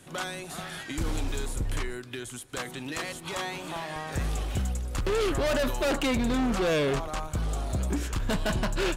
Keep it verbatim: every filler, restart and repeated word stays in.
bangs. You can disappear, disrespecting that game. What a fucking loser!